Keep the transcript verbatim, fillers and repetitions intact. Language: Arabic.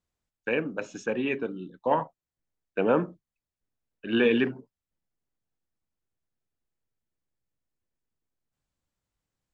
فاهم، بس سريعه الايقاع. تمام. اللي, اللي